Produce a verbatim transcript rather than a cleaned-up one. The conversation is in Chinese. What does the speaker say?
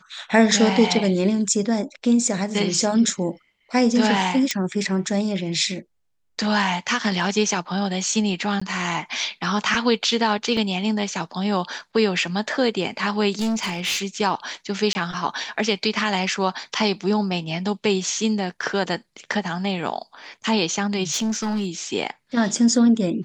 还是说对这个对年龄阶段跟小孩子怎么相对处，他已经是非对。常非常专业人士。对，他很了解小朋友的心理状态，然后他会知道这个年龄的小朋友会有什么特点，他会因材施教，就非常好。而且对他来说，他也不用每年都背新的课的课堂内容，他也相对轻松一些。这样轻松一点，